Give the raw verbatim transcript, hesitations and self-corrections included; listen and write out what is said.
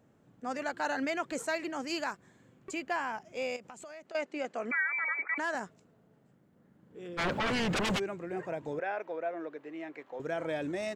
No dio la cara, al menos que salga y nos diga, chica, eh, pasó esto, esto y esto. No, nada. Eh, hoy también tuvieron problemas para cobrar, cobraron lo que tenían que cobrar realmente.